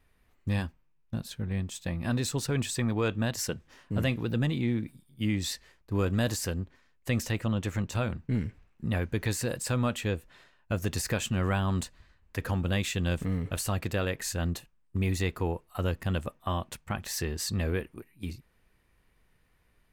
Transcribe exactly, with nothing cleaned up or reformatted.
Yeah, that's really interesting. And it's also interesting, the word medicine. Mm. I think with the minute you use the word medicine, things take on a different tone. Mm. You know, because so much of, of the discussion around the combination of, mm. of psychedelics and music or other kind of art practices, you know, it, you,